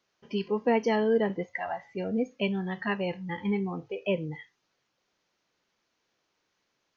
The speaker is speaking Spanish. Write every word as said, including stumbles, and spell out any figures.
El prototipo fue hallado durante excavaciones en una caverna en el monte Etna.